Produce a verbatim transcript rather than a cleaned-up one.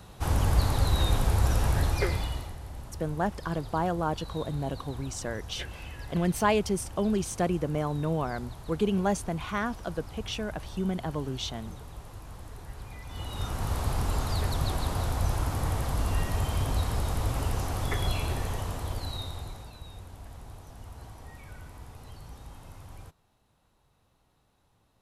It's been left out of biological and medical research. And when scientists only study the male norm, we're getting less than half of the picture of human evolution.